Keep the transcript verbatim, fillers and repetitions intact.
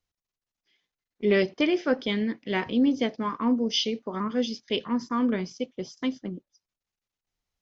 Le Telefunken l'a immédiatement embauché pour enregistrer ensemble un cycle symphonique.